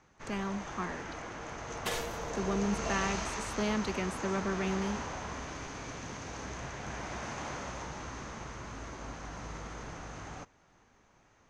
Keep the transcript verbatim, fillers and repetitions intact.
down hard. The woman's bags slammed against the rubber railing.